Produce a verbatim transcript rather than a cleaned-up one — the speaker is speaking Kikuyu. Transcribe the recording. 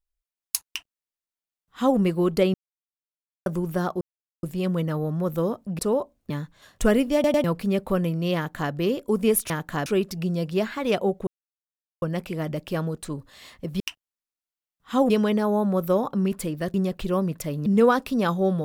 hau mĩgũnda-inĩ thutha ũthiĩ mwena wa ũmotho gĩtũ nya twarithia ukinye kona-inĩ ya kambĩ ũthiĩ straight nginyagia harĩa ũkuona kĩganda kĩa mũtu. Hau mwena wa ũmotho mita ithatũ nginya kilomita inya nĩ wakinya home